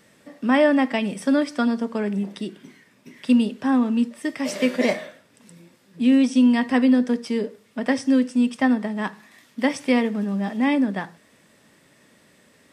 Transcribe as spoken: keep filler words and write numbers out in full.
真夜中にその人のところに行き、君、パンを三つ貸してくれ。友人が旅の途中、私のうちに来たのだが、出してやるものがないのだ。